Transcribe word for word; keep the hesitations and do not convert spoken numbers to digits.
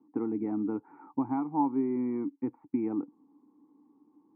och legender. Och här har vi ett spel